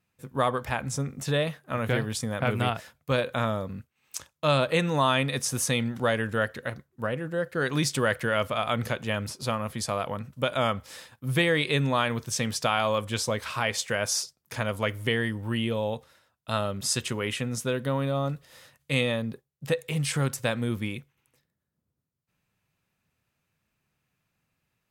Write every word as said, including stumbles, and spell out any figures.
Robert Pattinson today. I don't know okay. if you've ever seen that movie. I have not. But um, uh, in line, it's the same writer, director, uh, writer, director, or at least director of uh, Uncut Gems. So I don't know if you saw that one. But um, very in line with the same style of just like high stress, kind of like very real um, situations that are going on. And the intro to that movie,